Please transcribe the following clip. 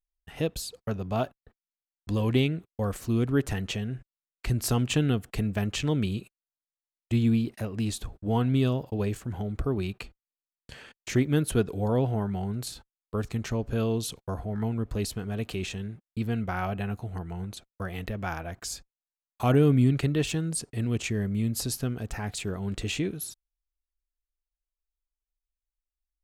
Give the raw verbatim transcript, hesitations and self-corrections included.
hips or the butt, bloating or fluid retention, consumption of conventional meat, do you eat at least one meal away from home per week, treatments with oral hormones, birth control pills or hormone replacement medication, even bioidentical hormones or antibiotics, autoimmune conditions in which your immune system attacks your own tissues,